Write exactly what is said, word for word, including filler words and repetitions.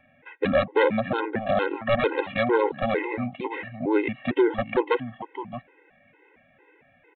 إذا مثلا بعض الأشياء يمكن ويبتدوا يحطوا البصمة يحطوا البصمة